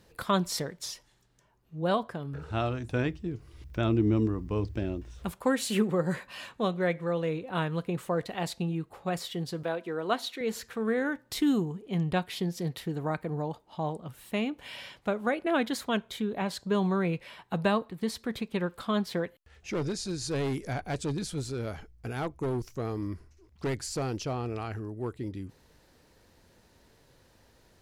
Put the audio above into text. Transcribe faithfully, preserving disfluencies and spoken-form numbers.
concerts. Welcome. Howdy, thank you. Founding member of both bands. Of course you were. Well, Gregg Rolie, I'm looking forward to asking you questions about your illustrious career, two inductions into the Rock and Roll Hall of Fame. But right now, I just want to ask Bill Murray about this particular concert. Sure. This is a, uh, actually, this was a, an outgrowth from Gregg's son, Sean, and I, who were working to